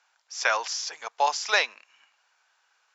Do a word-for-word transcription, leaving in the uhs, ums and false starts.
sells Singapore sling.